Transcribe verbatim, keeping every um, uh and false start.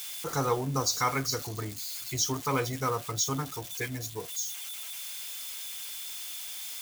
cada un dels càrrecs a cobrir, i surt elegida la persona que obté més vots.